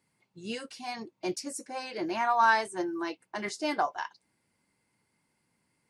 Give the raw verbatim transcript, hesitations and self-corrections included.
you can anticipate and analyze and like understand all that.